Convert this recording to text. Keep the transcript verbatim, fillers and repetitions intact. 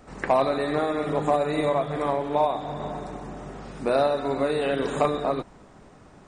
قال الإمام البخاري رحمه الله: باب بيع الخلق